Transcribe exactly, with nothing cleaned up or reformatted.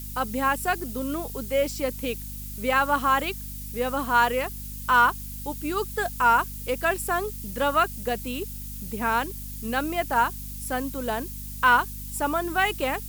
अभ्यासक दुनू उद्देश्य थिक व्यावहारिक, व्यवहार्य आ उपयुक्त आ एकर सङ्ग द्रवक गति, ध्यान, नम्यता, सन्तुलन आ समन्वय केँ